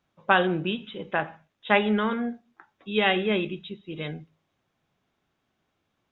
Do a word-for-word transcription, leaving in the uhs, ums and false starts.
Palm Beach eta Chinon ia-ia iritsi ziren.